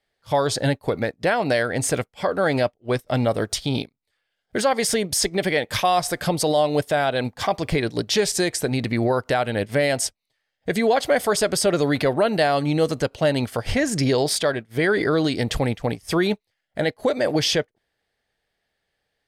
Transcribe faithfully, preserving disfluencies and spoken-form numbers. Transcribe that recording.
cars and equipment down there instead of partnering up with another team. There's obviously significant cost that comes along with that and complicated logistics that need to be worked out in advance. If you watch my first episode of the Rico Rundown, you know that the planning for his deal started very early in twenty twenty-three, and equipment was shipped